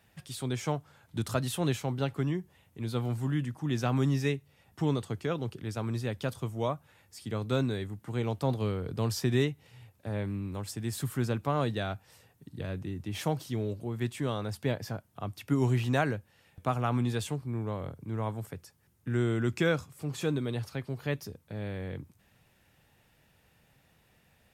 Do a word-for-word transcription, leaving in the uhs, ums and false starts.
qui sont des chants de tradition, des chants bien connus, et nous avons voulu du coup les harmoniser pour notre chœur, donc les harmoniser à quatre voix, ce qui leur donne, et vous pourrez l'entendre dans le C D, euh, dans le C D Souffles Alpins, il y a, il y a des, des chants qui ont revêtu un aspect un petit peu original par l'harmonisation que nous leur, nous leur avons faite. Le, le chœur fonctionne de manière très concrète. Euh,